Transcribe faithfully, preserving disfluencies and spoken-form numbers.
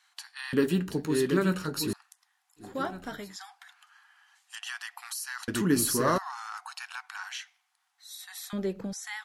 La ville propose plein d'attractions. Quoi, par exemple? Il y a des concerts tous les soirs à côté de la plage. Ce sont des concerts